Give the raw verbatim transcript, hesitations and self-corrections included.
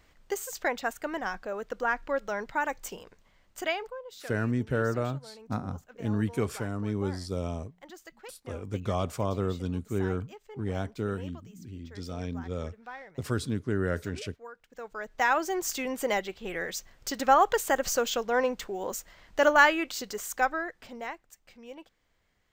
This is Francesca Monaco with the Blackboard Learn product team. Today I'm going to show Fermi you the paradox. Uh-uh. Enrico Fermi was uh, the, the godfather of the nuclear reactor. He, he designed uh, the first nuclear reactor in Chicago. We've worked with over a thousand students and educators to develop a set of social learning tools that allow you to discover, connect, communicate.